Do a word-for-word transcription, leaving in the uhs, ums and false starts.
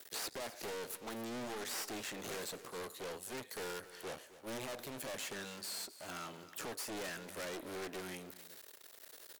perspective, when you were stationed here as a parochial vicar, yeah. we had confessions um, towards the end, right? We were doing